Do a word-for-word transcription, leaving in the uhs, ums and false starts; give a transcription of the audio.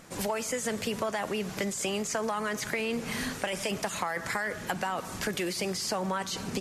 voices and people that we've been seeing so long on screen, but I think the hard part about producing so much